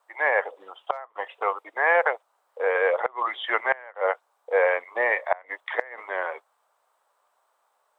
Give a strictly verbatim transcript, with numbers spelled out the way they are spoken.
extraordinaire, d'une femme extraordinaire, euh, révolutionnaire, euh, née en Ukraine